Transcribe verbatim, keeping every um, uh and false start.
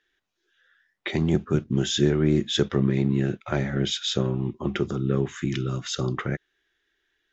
Can you put Mussiri Subramania Iyer's song onto the Lo-Fi Love soundtrack?